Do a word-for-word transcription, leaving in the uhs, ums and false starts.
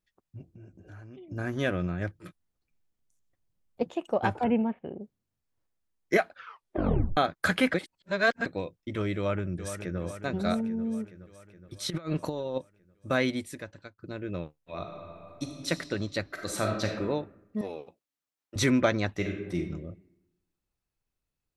なん、なんやろな、やっぱ。え、結構当たります？いや、あ、かけかがこういろいろあるんですけど、なんか、一番こう、倍率が高くなるのは、いっ着とに着とさん着を、こう、順番に当てるっていうのが。